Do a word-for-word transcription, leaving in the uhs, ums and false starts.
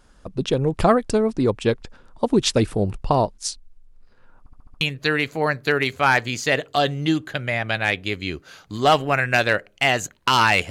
but the general character of the object of which they formed parts. In thirty-four and thirty-five, he said, "A new commandment I give you. Love one another as I